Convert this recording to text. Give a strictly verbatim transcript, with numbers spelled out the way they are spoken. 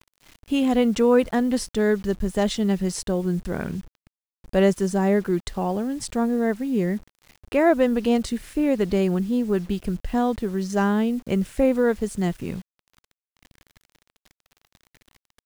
He had enjoyed undisturbed the possession of his stolen throne. But as desire grew taller and stronger every year, Garabin began to fear the day when he would be compelled to resign in favor of his nephew.